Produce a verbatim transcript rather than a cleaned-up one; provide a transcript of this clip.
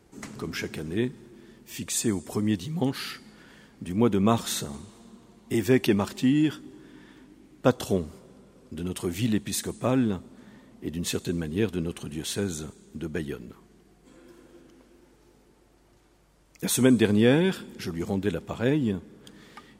comme chaque année, fixé au premier dimanche du mois de mars. Évêque et martyr, patron de notre ville épiscopale et d'une certaine manière de notre diocèse de Bayonne. La semaine dernière, je lui rendais l'appareil